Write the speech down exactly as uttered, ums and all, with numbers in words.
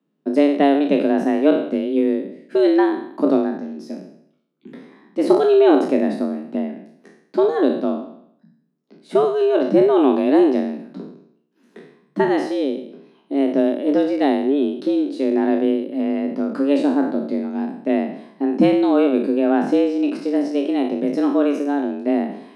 全体を見てくださいよっていう風なことになってるんですよ。でそこに目をつけた人がいて、となると将軍より天皇の方が偉いんじゃないかと。ただし、えー、と江戸時代に近中並び、えー、と公家諸法度っていうのがあって、天皇及び公家は政治に口出しできないって別の法律があるんで、